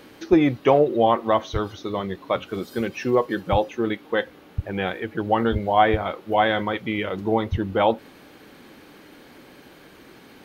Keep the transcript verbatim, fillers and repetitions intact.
basically you don't want rough surfaces on your clutch because it's going to chew up your belts really quick. And uh, if you're wondering why uh, why I might be uh, going through belt